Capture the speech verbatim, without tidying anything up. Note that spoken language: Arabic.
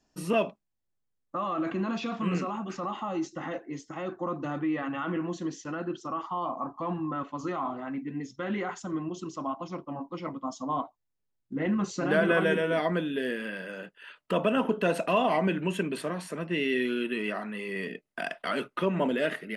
بالظبط. اه لكن انا شايف ان امم. صلاح بصراحه يستحق يستحق الكره الذهبيه، يعني عامل موسم السنه دي بصراحه ارقام فظيعه، يعني بالنسبه لي احسن من موسم سبعتاشر تمنتاشر بتاع صلاح، لانه السنه لا دي لا لا لا لا الراجل. عامل آه، طب انا كنت هس... اه عامل موسم بصراحه السنه دي يعني آه، القمه من الاخر